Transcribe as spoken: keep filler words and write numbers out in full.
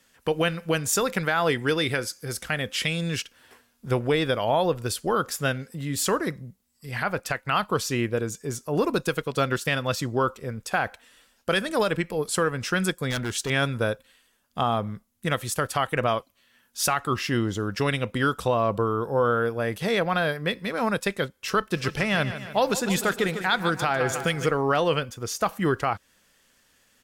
But when when Silicon Valley really has has kind of changed the way that all of this works, then you sort of you have a technocracy that is is a little bit difficult to understand unless you work in tech. But I think a lot of people sort of intrinsically understand that, um, you know, if you start talking about soccer shoes or joining a beer club or or like, hey, I want to maybe I want to take a trip to Japan. Japan. All of a sudden you start getting advertised things that are relevant to the stuff you were talking.